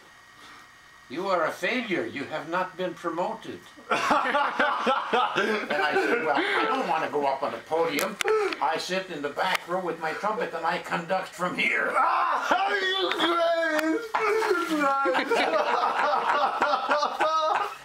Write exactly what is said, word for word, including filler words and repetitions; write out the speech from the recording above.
You are a failure. You have not been promoted. And I said, well, I don't want to go up on the podium. I sit in the back row with my trumpet and I conduct from here. Are you crazy?